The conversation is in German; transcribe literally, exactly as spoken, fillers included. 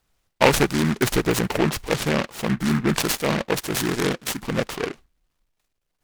Außerdem ist er der Synchronsprecher von Dean Winchester aus der Serie Supernatural.